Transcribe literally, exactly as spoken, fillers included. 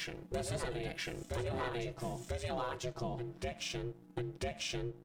addiction. This is an addiction. Physiological, physiological addiction, addiction.